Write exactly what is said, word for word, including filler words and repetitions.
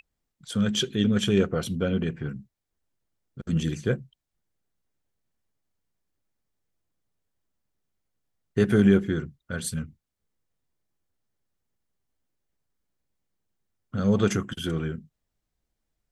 Sonra elma çayı yaparsın. Ben öyle yapıyorum öncelikle. Hep öyle yapıyorum Ersin'im. Ha, o da çok güzel oluyor.